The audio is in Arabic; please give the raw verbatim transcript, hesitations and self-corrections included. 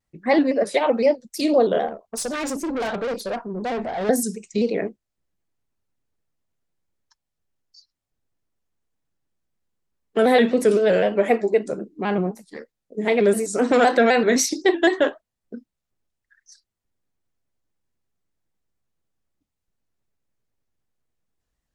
هل بيبقى في عربيات بتطير ولا؟ بس انا عايزه اطير بالعربيه بصراحه، الموضوع يبقى ألذ بكتير يعني. انا هاري بوتر بحبه جدا، معلوماتك يعني، دي حاجه لذيذه. تمام ماشي.